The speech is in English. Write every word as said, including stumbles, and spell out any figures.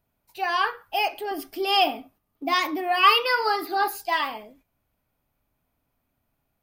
It was clear that the rhino was hostile.